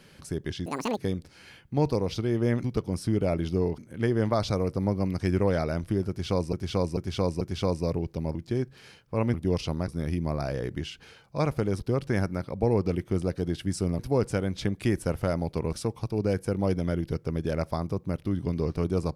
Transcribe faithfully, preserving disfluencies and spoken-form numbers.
Szép és itt. Motoros révén, utakon szürreális dolgok lévén vásároltam magamnak egy Royal Enfieldet, és azzal, és azzal, és azzal, és azzal róttam a útjait, valamint gyorsan megnézni a Himalájáib is. Arrafelé ez történhetnek, a baloldali közlekedés viszonylag volt szerencsém, kétszer felmotorok szokható, de egyszer majdnem elütöttem egy elefántot, mert úgy gondolta, hogy az a